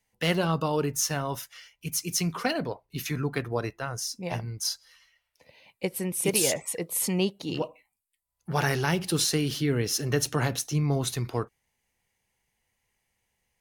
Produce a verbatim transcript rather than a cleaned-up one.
better about itself. It's it's incredible if you look at what it does. Yeah. And it's insidious. It's, it's sneaky. What, what I like to say here is, and that's perhaps the most important,